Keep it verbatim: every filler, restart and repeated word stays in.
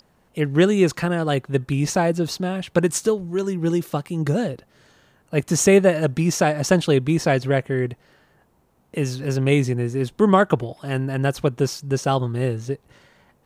It really is kind of like the B-sides of Smash, but it's still really, really fucking good. Like, to say that a B-side, essentially a B-sides record is is amazing, is is remarkable, and and that's what this this album is. It,